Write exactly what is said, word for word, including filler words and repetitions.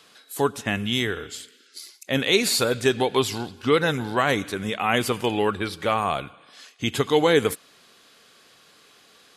for ten years. And Asa did what was good and right in the eyes of the Lord his God. He took away the